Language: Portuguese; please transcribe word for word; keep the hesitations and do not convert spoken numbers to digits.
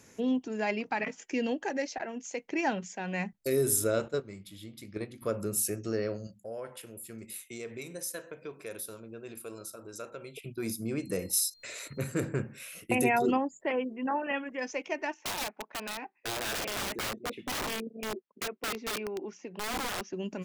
juntos ali, parece que nunca deixaram de ser criança, né? Exatamente. Gente Grande com a Dan Sandler é um ótimo filme. E é bem nessa época que eu quero. Se eu não me engano, ele foi lançado exatamente em dois mil e dez. E tem É, eu tudo. não sei, não lembro de. Eu sei que é dessa época, né? É, Tipo, depois veio o segundo, o segundo também